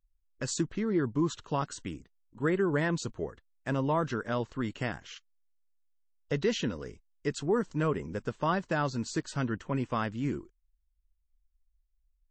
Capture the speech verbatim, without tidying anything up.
A superior boost clock speed, greater RAM support, and a larger L three cache. Additionally, it's worth noting that the five thousand six hundred twenty-five U